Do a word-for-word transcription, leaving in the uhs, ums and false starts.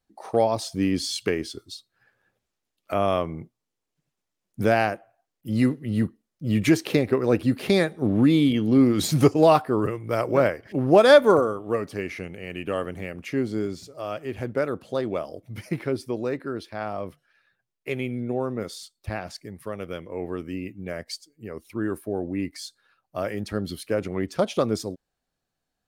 cross these spaces um, that you you you just can't go, like you can't re-lose the locker room that way. Whatever rotation Andy Darvingham chooses, uh, it had better play well, because the Lakers have an enormous task in front of them over the next, you know, three or four weeks uh, in terms of schedule. We touched on this a